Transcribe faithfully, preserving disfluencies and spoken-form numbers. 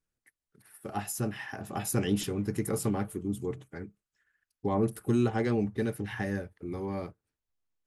في احسن ح... في احسن عيشه، وانت كيك اصلا معاك فلوس برضه، فاهم؟ وعملت كل حاجه ممكنه في الحياه، اللي هو